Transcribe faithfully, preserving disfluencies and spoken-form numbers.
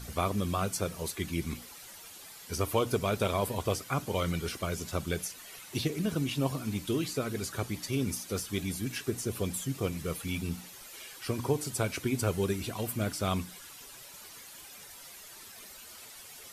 warme Mahlzeit ausgegeben. Es erfolgte bald darauf auch das Abräumen des Speisetabletts. Ich erinnere mich noch an die Durchsage des Kapitäns, dass wir die Südspitze von Zypern überfliegen. Schon kurze Zeit später wurde ich aufmerksam